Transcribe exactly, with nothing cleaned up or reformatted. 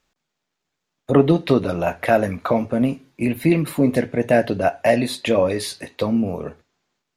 Prodotto dalla Kalem Company, il film fu interpretato da Alice Joyce e Tom Moore.